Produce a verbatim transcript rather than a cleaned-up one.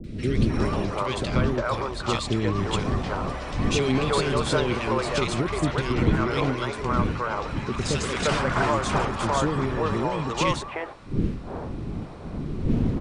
Drinking problem, tries to idle the car, just doing your job. Showing no signs of slowing down, it takes Ripford down with ninety miles per hour. With the suspect stuck in the car, conserving all the road, the chance